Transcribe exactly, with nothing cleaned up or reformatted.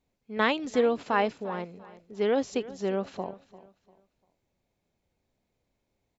nine zero five one zero six zero four.